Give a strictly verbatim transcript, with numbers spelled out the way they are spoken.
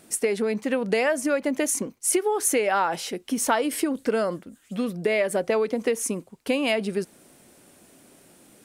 estejam entre o dez e o oitenta e cinco. Se você acha que sair filtrando dos dez até o oitenta e cinco quem é divisor